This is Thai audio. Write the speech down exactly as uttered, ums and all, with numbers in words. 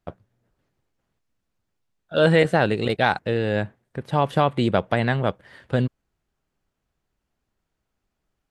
เออทะเลสาบเล็กๆอ่ะเออก็ชอบชอบดีแบบไปนั่งแบบเพลิน